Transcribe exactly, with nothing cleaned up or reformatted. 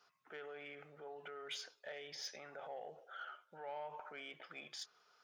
Billy withers ace in the hole. Raw greed leads